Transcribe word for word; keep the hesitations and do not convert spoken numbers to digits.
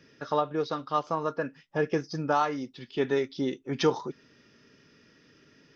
kalabiliyorsan kalsan zaten herkes için daha iyi. Türkiye'deki birçok